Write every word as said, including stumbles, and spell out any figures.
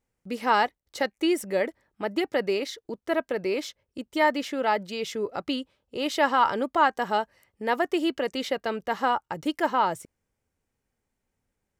बिहार, छत्तीसगढ़, मध्यप्रदेश, उत्तरप्रदेश इत्यादिषु राज्येषु अपि एषः अनुपातः नवतिः प्रतिशतं तः अधिकः आसीत्।